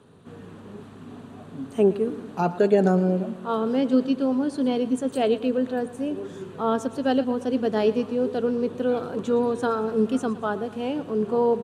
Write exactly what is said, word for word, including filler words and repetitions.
Thank you. आपका क्या नाम है? uh, मैं ज्योति तोमर, सुनहरी दिशा चैरिटेबल ट्रस्ट से। uh, सबसे पहले बहुत सारी बधाई देती हूँ तरुण मित्र जो इनके संपादक हैं उनको।